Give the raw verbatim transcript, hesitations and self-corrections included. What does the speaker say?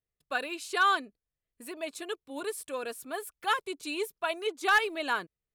پریشان ز مےٚ چھنہٕ پورٕ سٹورس منٛز کانٛہہ تہ چیز پننہ جایہ میلان۔